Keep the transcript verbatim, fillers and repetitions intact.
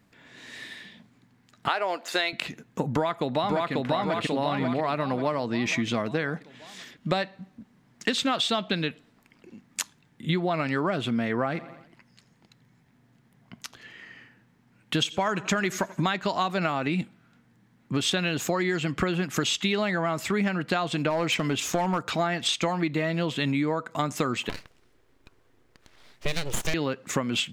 I don't think Barack Obama Barack can Obama can law anymore. I don't know what all the issues are there. But it's not something that you want on your resume, right? Disbarred attorney Michael Avenatti was sentenced to four years in prison for stealing around three hundred thousand dollars from his former client Stormy Daniels in New York on Thursday. He didn't steal it from his